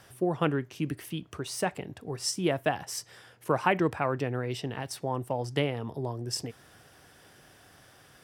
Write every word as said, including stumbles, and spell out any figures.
four hundred cubic feet per second, or C F S, for hydropower generation at Swan Falls Dam along the Snake.